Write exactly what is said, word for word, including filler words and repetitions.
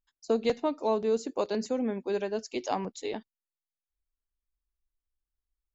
ზოგიერთმა კლაუდიუსი პოტენციურ მემკვიდრედაც კი წამოწია.